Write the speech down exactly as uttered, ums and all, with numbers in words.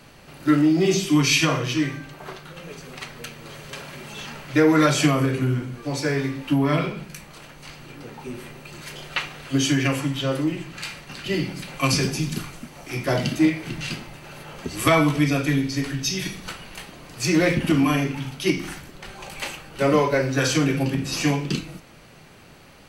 le ministre chargé des relations avec le conseil électoral, M. Jean-Philippe Jean-Louis, qui, en ce titre et qualité, va représenter l'exécutif directement impliqué dans l'organisation des compétitions